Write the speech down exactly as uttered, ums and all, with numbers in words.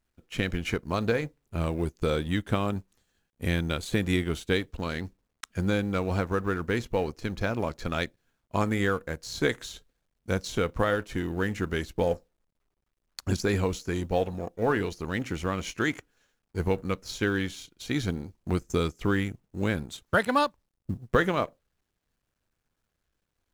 Championship Monday uh, with uh, UConn and uh, San Diego State playing. And then uh, we'll have Red Raider Baseball with Tim Tadlock tonight on the air at six. That's uh, prior to Ranger Baseball as they host the Baltimore Orioles. The Rangers are on a streak. They've opened up the series season with uh, three wins. Break them up. Break them up.